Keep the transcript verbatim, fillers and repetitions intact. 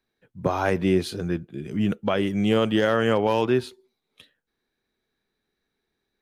buy this and the, you know, buy it near the area of all this.